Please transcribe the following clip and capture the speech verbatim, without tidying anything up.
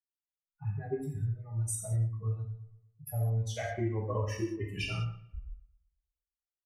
احمدی که همه را مسخره می‌کند می‌تواند شهری را به آشوب بکشاند.